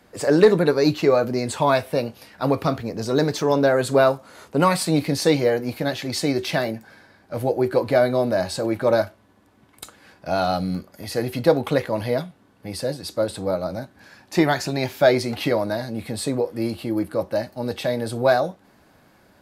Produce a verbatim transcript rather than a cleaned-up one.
It's a little bit of E Q over the entire thing, and we're pumping it. There's a limiter on there as well. The nice thing you can see here, you can actually see the chain of what we've got going on there. So we've got a, um, he said if you double click on here, he says it's supposed to work like that, T-Rax linear phase E Q on there, and you can see what the E Q we've got there on the chain as well.